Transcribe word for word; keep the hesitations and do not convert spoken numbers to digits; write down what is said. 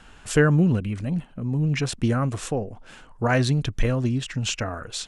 A fair moonlit evening, a moon just beyond the full, rising to pale the eastern stars.